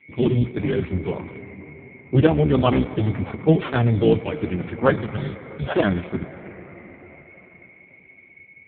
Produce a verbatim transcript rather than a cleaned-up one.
Please videos and blog. We don't want your money, so you can support Sounding Board by giving us a great review and sharing this with